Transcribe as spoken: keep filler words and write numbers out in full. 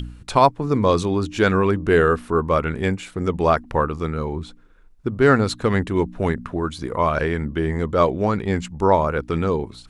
Top of the muzzle is generally bare for about an inch from the black part of the nose, the bareness coming to a point towards the eye and being about one inch broad at the nose.